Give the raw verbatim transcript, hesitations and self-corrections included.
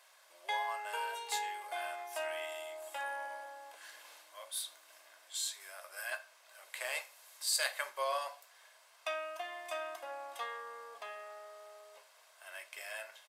One and two and three, four. Oops, see that there. Okay, second bar. And again.